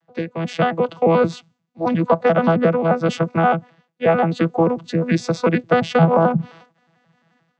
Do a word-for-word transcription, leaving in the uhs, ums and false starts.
hatékonyságot hoz, mondjuk akár a nagy beruházásoknál jellemző korrupció visszaszorításával.